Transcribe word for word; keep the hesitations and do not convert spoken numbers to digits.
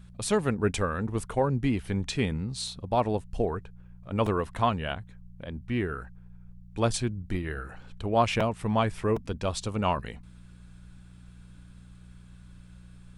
A servant returned with corned beef in tins, a bottle of port, another of cognac, and beer, blessed beer, to wash out from my throat the dust of an army.